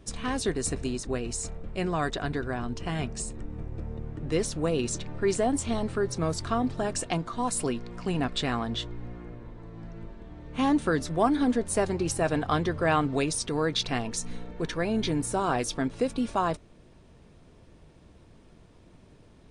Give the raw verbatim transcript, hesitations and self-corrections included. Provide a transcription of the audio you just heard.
hazardous of these wastes in large underground tanks. This waste presents Hanford's most complex and costly cleanup challenge. Hanford's one hundred seventy-seven underground waste storage tanks, which range in size from fifty-five